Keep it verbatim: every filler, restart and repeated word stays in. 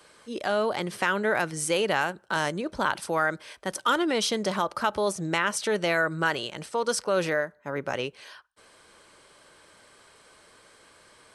C E O and founder of Zeta, a new platform that's on a mission to help couples master their money. And full disclosure, everybody,